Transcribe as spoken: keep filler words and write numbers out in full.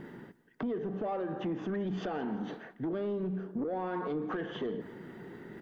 He is the father to three sons, Dwayne, Juan, and Christian.